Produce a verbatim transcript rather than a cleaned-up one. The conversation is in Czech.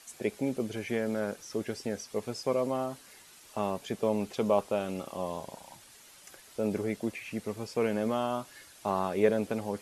striktní, protože žijeme současně s profesorama a přitom třeba ten, ten druhý klučičí profesory nemá a jeden ten